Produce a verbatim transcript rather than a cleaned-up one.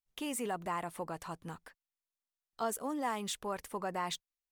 Kézilabdára fogadhatnak. Az online sportfogadás